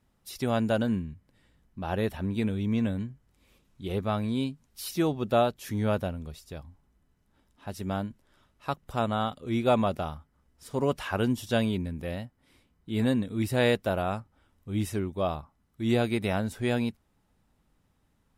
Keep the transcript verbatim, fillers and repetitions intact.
치료한다는 말에 담긴 의미는 예방이 치료보다 중요하다는 것이죠. 하지만 학파나 의가마다 서로 다른 주장이 있는데 이는 의사에 따라 의술과 의학에 대한 소양이